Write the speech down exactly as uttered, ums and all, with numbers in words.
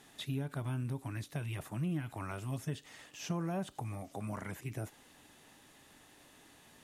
así acabando con esta diafonía, con las voces solas como, como recitación.